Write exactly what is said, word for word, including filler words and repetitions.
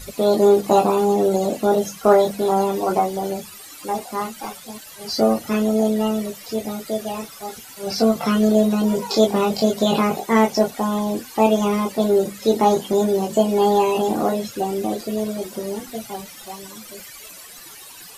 feeding terrain Morisco एक नया model में मैं खास करके सो फाइनली मैं निक्की भाई के घर सो फाइनली मैं निक्की भाई के घर आ चुका हूँ, पर यहाँ पे निक्की भाई कहीं नजर नहीं आ रहे और इस लैम्बोर्गिनी में धुआं के साथ जाना है।